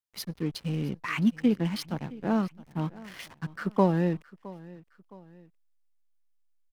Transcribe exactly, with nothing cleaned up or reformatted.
에피소드를 제일 많이 클릭을 하시더라고요. 그래서 아 그걸